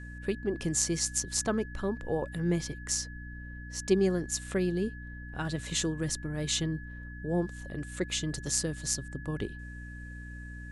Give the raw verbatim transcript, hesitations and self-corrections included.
Treatment consists of stomach pump or emetics, stimulants freely, artificial respiration, warmth and friction to the surface of the body.